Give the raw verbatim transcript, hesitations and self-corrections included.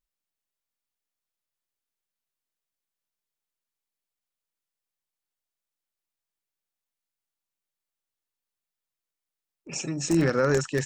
Sí, sí, ¿verdad? Es que